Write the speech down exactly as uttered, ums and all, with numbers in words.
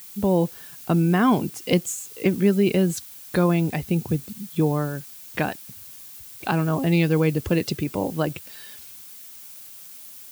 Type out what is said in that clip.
amount. It's it really is going, I think, with your gut. I don't know any other way to put it to people. Like,